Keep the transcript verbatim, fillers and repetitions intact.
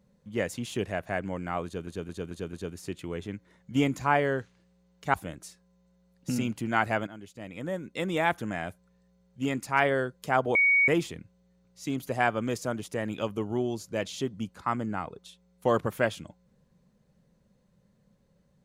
yes, he should have had more knowledge of the of the of the of the, of the situation. The entire offense hmm. seemed to not have an understanding, and then in the aftermath, the entire Cowboy organization seems to have a misunderstanding of the rules that should be common knowledge for a professional.